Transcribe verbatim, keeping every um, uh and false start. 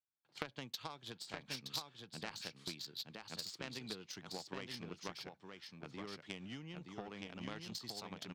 threatening targeted sanctions targeted and asset freezes and, asset and suspending freezes, military cooperation with Russia, cooperation with and the Russia, European Union and the calling European an emergency Union summit in